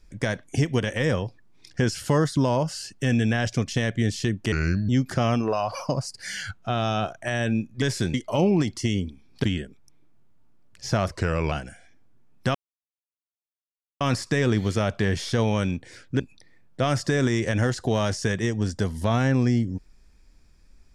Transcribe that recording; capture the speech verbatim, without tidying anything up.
got hit with an L. His first loss in the national championship game, UConn lost. Uh, and listen, the only team to beat him, South Carolina. Dawn Staley was out there showing. Dawn Staley and her squad said it was divinely